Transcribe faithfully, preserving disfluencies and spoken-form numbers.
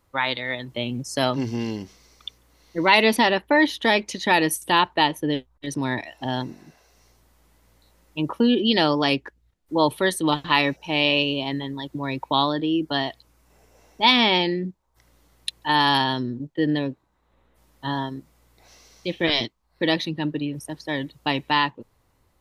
writer and things. So mm-hmm. the writers had a first strike to try to stop that, so there's more um, include, you know, like, well, first of all, higher pay, and then like more equality. But then, um, then the um, different production companies and stuff started to fight back with